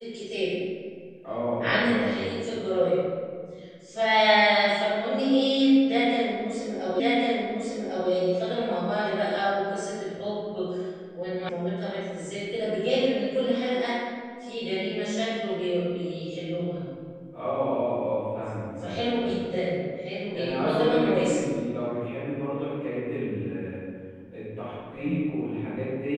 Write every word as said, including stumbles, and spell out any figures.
الكتاب اه عن التحقيق في الجرائم. ف... فالمهم ايه، ده كان الموسم الاولاني ده كان الموسم الاولاني فضلوا مع بعض بقى، وقصة الحب، وان مامتها ماتت ازاي وكده، بجانب ان كل حلقة في جريمة شكل وبيحلوها. اه اه اه فاهمك فحلو فاهمك ايوه. جدا، حلو يعني جدا، هو عاوز اقول دراما لك كويسة. انت لو بتحبي برضو حكاية ال- التحقيق والحاجات دي،